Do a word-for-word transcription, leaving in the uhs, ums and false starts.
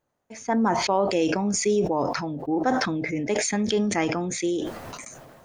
生物科技公司和同股不同權的新經濟公司